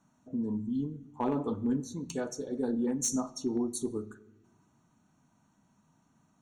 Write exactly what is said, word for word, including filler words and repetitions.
In Wien, Holland und München kehrte Egger-Lienz nach Tirol zurück.